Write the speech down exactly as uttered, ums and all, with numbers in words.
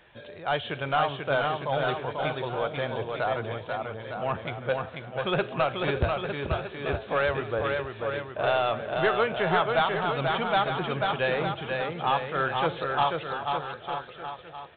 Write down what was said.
I should announce should that announce it's only for people who attended Saturday, Saturday morning, but let's not do that. It's for everybody. Um, we're going to have baptism, two baptisms today, after just after.